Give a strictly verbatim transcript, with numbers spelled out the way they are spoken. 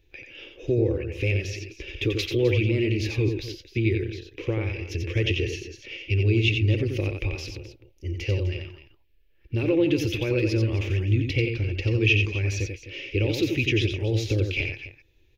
Horror and fantasy, to explore humanity's hopes, fears, prides, and prejudices in ways you've never thought possible, until now. Not only does The Twilight Zone offer a new take on a television classic, it also features an all-star cast.